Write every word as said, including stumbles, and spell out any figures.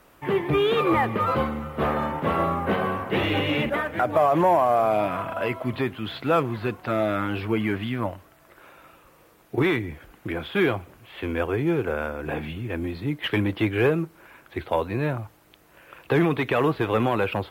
Apparemment, à, à écouter tout cela, vous êtes un joyeux vivant. Oui, bien sûr. C'est merveilleux, la, la vie, la musique. Je fais le métier que j'aime. C'est extraordinaire. T'as vu Monte Carlo, c'est vraiment la chanson